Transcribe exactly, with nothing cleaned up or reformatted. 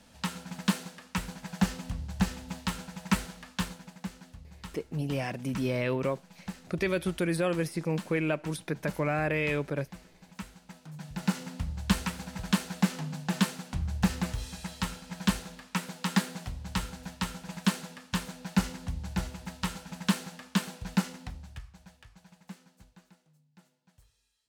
Miliardi di euro. Poteva tutto risolversi con quella pur spettacolare operazione.